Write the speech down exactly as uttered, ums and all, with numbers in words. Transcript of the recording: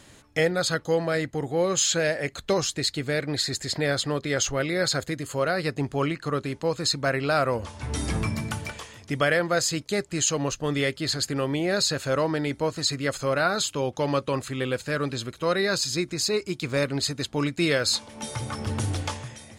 Ένας ακόμα υπουργός εκτός της κυβέρνησης της Νέας Νότιας Ουαλίας, αυτή τη φορά για την πολύκροτη υπόθεση Μπαριλάρο. Την παρέμβαση και της Ομοσπονδιακής Αστυνομίας σε φερόμενη υπόθεση διαφθοράς στο κόμμα των Φιλελευθέρων της Βικτόριας ζήτησε η κυβέρνηση της πολιτείας.